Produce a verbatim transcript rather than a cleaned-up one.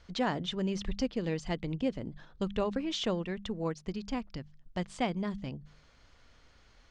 The judge, when these particulars had been given, looked over his shoulder towards the detective, but said nothing.